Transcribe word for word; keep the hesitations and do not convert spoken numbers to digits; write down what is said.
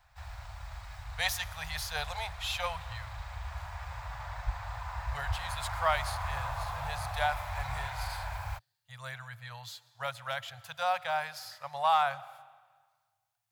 Basically, he said, let me show you where Jesus Christ is in his death and his, he later reveals, resurrection. Ta-da, guys, I'm alive.